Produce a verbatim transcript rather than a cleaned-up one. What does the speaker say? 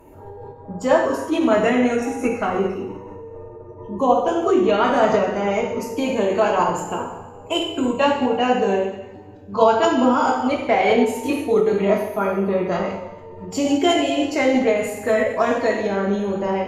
जब उसकी मदर ने उसे सिखाई थी। गौतम को याद आ जाता है उसके घर का रास्ता, एक टूटा फूटा घर। गौतम वहाँ अपने पेरेंट्स की फोटोग्राफ फाइंड करता है, जिनका नेम चंद्रेशकर और कल्याणी होता है।